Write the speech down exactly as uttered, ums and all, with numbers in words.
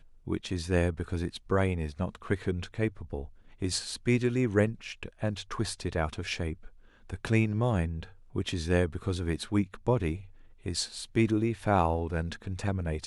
which is there because its brain is not quick and capable, is speedily wrenched and twisted out of shape. The clean mind, which is there because of its weak body, is speedily fouled and contaminated.